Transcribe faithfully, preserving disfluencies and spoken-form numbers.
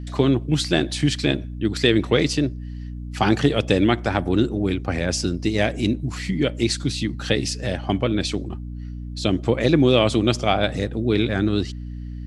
kun Rusland, Tyskland, Jugoslavien, Kroatien, Frankrig og Danmark, der har vundet O L på herresiden. Det er en uhyre eksklusiv kreds af håndboldnationer, som på alle måder også understreger, at O L er noget